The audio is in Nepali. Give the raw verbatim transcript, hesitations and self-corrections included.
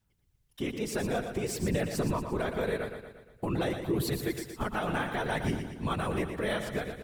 केटीसँग तीस मिनेटसम्म कुरा गरेर उनलाई क्रुसिफिक्स हटाउनका लागि मनाउने प्रयास गरे।